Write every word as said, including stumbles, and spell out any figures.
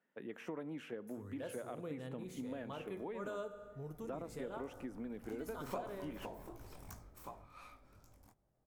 Якщо раніше я був більше артистом і менше воїном, зараз я трошки змінив пріоритети. Фал, більше.